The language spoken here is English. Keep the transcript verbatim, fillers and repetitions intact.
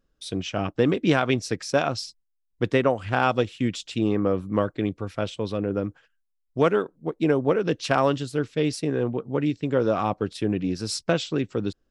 shop. They may be having success, but they don't have a huge team of marketing professionals under them. What are, what, you know, what are the challenges they're facing, and what, what do you think are the opportunities, especially for the